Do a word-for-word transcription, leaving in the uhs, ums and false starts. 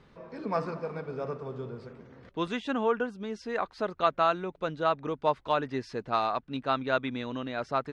इल्म हासिल करने पे ज्यादा तवज्जो दे सके। पोजीशन होल्डर्स में से अक्सर का ताल्लुक पंजाब ग्रुप ऑफ कॉलेजेस से था। अपनी कामयाबी में उन्होंने असातिज़ा